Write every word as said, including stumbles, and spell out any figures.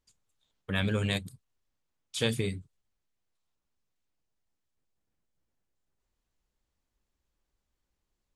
ونعمله هناك. شايف ايه؟